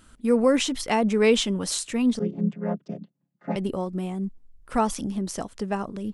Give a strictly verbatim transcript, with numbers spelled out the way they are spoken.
Your worship's adoration was strangely interrupted, cried the old man, crossing himself devoutly.